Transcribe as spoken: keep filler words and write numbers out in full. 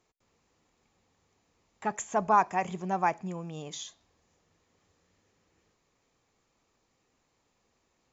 как собака ревновать не умеешь